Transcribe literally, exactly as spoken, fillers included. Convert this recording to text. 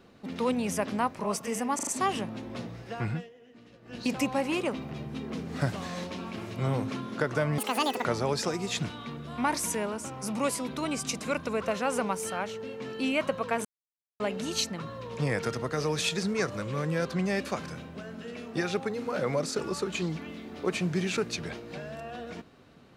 у Тони из окна просто из-за массажа. Угу. И ты поверил? Ха. Ну, когда мне сказали, это казалось логичным. Марселос сбросил Тони с четвертого этажа за массаж. И это показалось логичным? Нет, это показалось чрезмерным, но не отменяет факта. Я же понимаю, Марселос очень, очень бережет тебя.